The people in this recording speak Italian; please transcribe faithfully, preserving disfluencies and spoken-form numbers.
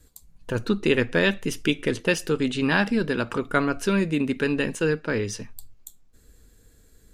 Tra tutti i reperti spicca il testo originario della proclamazione di indipendenza del paese.